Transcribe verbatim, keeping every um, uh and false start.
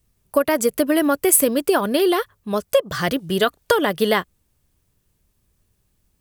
ଲୋକଟା ଯେତେବେଳେ ମତେ ସେମିତି ଅନେଇଲା, ମତେ ଭାରି ବିରକ୍ତ ଲାଗିଲା ।